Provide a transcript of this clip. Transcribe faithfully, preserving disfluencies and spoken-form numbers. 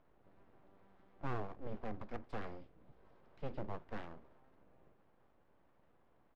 ก็มีความประทับใจที่จะบอกกล่าว